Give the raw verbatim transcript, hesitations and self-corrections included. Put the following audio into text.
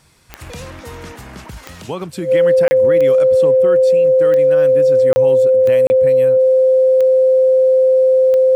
Welcome to Gamertag Radio, episode thirteen thirty-nine. This is your host, Danny Pena.